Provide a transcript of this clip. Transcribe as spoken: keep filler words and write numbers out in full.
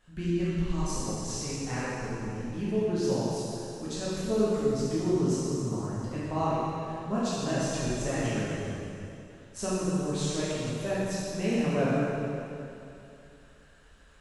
be impossible to state adequately the evil results which have flowed from this dualism of mind and body, much less to exaggerate them. Some of the more striking effects may, however,